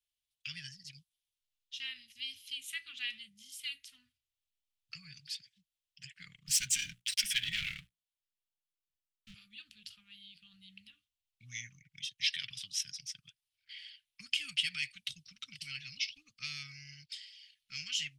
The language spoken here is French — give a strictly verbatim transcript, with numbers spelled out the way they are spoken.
Ah oui, vas-y, dis-moi. J'avais fait ça quand j'avais dix-sept ans. Ah ouais, donc c'est... D'accord, c'était tout à fait légal. Bah oui, on peut travailler quand on est mineur. Oui, oui, oui, jusqu'à partir de seize ans, c'est vrai. Ok, ok, bah écoute, trop cool comme première expérience, je trouve. Euh, euh, moi, j'ai